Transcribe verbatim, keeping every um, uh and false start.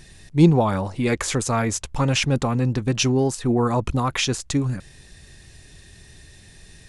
Meanwhile, he exercised punishment on individuals who were obnoxious to him.